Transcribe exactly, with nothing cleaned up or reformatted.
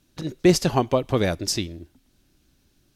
Den bedste håndbold på verdensscenen.